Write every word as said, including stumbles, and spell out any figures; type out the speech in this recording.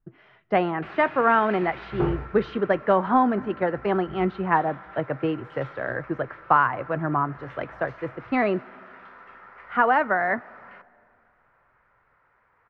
Diane's chaperone, and that she wished she would like go home and take care of the family, and she had a like a baby sister who's like five when her mom just like starts disappearing. However,